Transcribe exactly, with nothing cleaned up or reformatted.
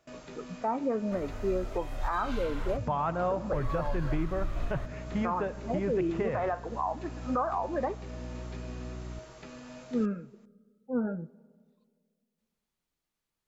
cá nhân này kia, quần áo, giày dép. Bono or Justin Bieber. He used to, he used to kid. Vậy là cũng ổn, tương đối ổn rồi đấy. Ừ. Ừ.